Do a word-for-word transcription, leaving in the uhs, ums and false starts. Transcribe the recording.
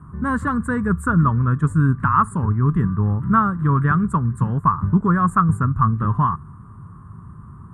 那像这个阵容呢，就是打手有点多，那有两种走法，如果要上神旁的话，